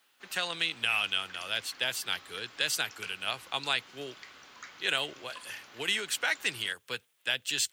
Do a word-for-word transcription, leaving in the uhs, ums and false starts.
You're telling me, no, no, no, that's that's not good. That's not good enough. I'm like, well, you know, what what are you expecting here? But that just